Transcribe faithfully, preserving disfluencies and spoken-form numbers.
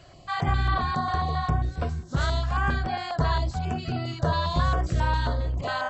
Mahadeva Shiva Shankara.